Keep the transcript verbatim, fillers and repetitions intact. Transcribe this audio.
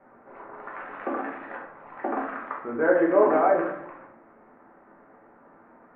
So there you go, guys.